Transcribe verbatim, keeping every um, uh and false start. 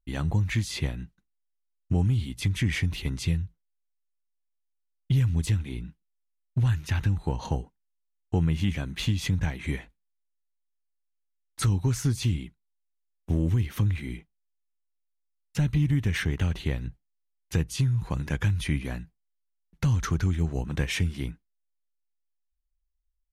阳光之前，我们已经置身田间。夜幕降临，万家灯火后，我们依然披星戴月。走过四季，不畏风雨。在碧绿的水稻田，在金黄的柑橘园，到处都有我们的身影。